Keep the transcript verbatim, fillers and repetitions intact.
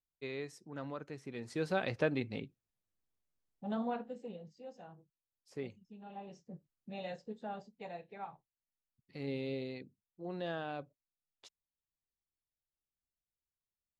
que es Una muerte silenciosa, está en Disney. Una muerte silenciosa. Sí. Si no la he visto, ni la he escuchado siquiera. ¿De qué va? Eh, una